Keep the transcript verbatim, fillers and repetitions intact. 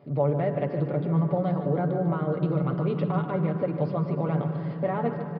voľbe predsedu protimonopolného úradu mal Igor Matovič a aj viacerí poslanci Oľano. Práve